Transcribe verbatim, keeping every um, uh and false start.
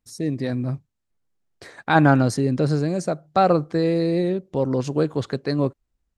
Sí, entiendo. Ah, no, no, sí. Entonces en esa parte, por los huecos que tengo